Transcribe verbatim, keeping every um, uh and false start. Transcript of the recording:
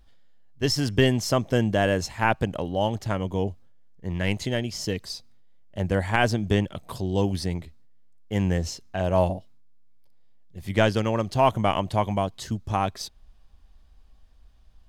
This has been something that has happened a long time ago in nineteen ninety-six, and there hasn't been a closing in this at all. If you guys don't know what I'm talking about, I'm talking about Tupac's